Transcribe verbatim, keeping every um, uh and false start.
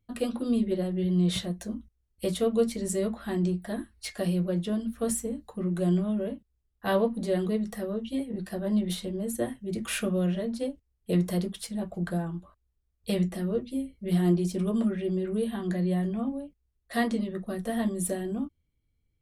Omwaka enkumi ibiri abiri n'eshatu, ekyogwekiriza y'okuhandiika kikaheebwa John Fosse kuruga Norway ahabw'okugira ngu ebitabo bye bikaba nibishemeza birikushoborora gye ebitarikukira kugambwa. Ebitabo bye bihandiikirwe omu rurimi rw'ihanga rya Norway kandi nibikwata aha mizaano